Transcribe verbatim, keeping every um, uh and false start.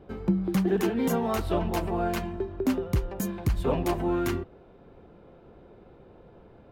Le dunia wa sombo foi, sombo foi.